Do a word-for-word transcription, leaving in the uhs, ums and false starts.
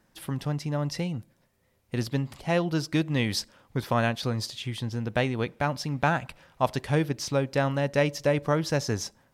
from twenty nineteen. It has been hailed as good news, with financial institutions in the bailiwick bouncing back after COVID slowed down their day-to-day processes.